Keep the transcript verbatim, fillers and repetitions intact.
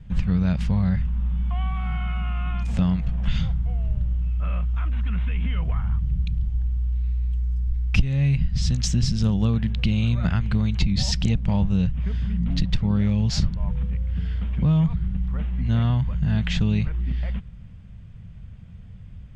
Throw that far. Thump. Uh, I'm just gonna stay here a while. Okay, since this is a loaded game, I'm going to skip all the tutorials. Well, no, actually.